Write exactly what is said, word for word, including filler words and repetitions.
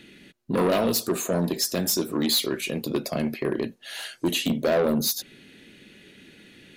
Morales performed extensive research into the time period, which he balanced